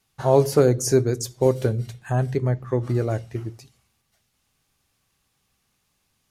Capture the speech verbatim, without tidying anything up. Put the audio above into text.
Also exhibits potent antimicrobial activity.